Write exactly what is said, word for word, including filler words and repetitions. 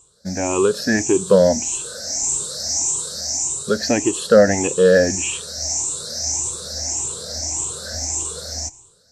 And uh, let's see if it bumps. Looks like it's starting to edge.